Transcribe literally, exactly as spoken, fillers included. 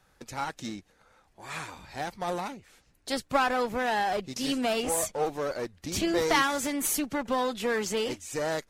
Hockey, wow, half my life. Just brought over a, a D-Mace. Brought over a D-Mace. two thousand Super Bowl jersey. Exactly.